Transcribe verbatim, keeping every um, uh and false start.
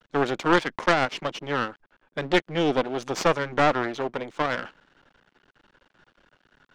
There was a terrific crash much nearer, and Dick knew that it was the Southern batteries opening fire.